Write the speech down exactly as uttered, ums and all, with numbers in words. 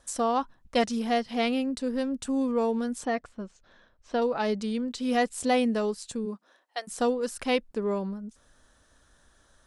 saw that he had hanging to him two Roman sexes, so I deemed he had slain those two, and so escaped the Romans.